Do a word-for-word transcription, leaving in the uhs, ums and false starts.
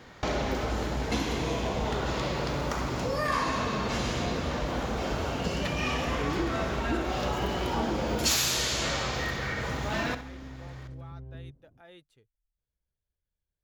दैत अछि।